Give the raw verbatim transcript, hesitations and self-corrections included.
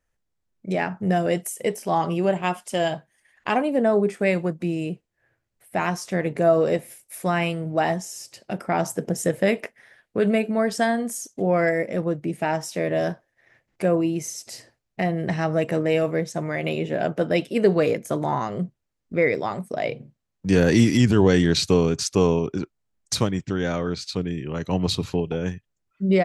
Yeah, no, it's it's long. You would have to, I don't even know which way it would be faster to go if flying west across the Pacific would make more sense, or it would be faster to go east and have like a layover somewhere in Asia. But like either way, it's a long, very long flight. Yeah, e- either way, you're still it's still twenty-three hours, twenty like almost a full day. Yeah.